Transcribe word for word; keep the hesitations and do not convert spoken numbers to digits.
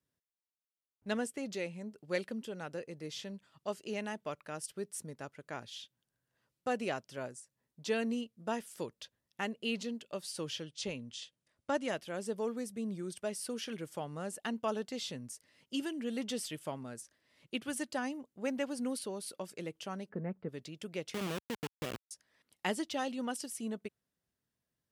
Namaste, Jai Hind. Welcome to another edition of A N I Podcast with Smita Prakash. Padyatras, Journey by Foot, an agent of social change. Padyatras have always been used by social reformers and politicians, even religious reformers. It was a time when there was no source of electronic connectivity to get your notes. As a child, you must have seen a picture